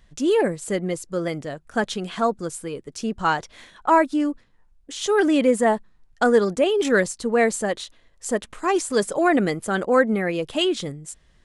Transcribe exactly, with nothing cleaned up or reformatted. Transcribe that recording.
"Dear," said Miss Belinda, clutching helplessly at the teapot, "are you... surely it is a... a little dangerous to wear such... such priceless ornaments on ordinary occasions."